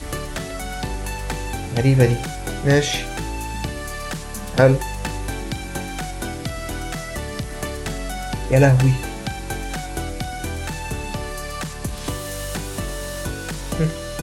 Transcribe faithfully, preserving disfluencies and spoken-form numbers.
غريبة دي. ماشي حلو. يا لهوي